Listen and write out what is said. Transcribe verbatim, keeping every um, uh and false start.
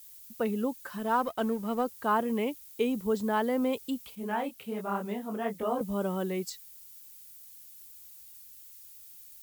पहिलुक खराब अनुभवक कारणेँ एहि भोजनालयमे ई खेनाइ खयबामे हमरा डर भऽ रहल अछि।